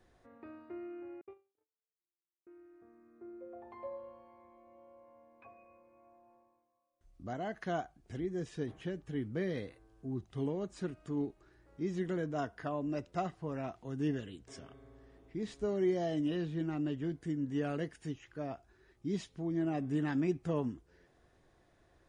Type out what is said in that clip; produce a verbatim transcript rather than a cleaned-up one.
Baraka trideset četiri b u tlocrtu izgleda kao metafora od iverica. Historija je njezina, međutim, dijalektička, ispunjena dinamitom,